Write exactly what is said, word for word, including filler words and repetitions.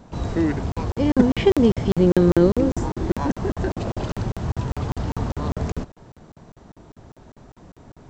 Food. Ew, we shouldn't be feeding them those.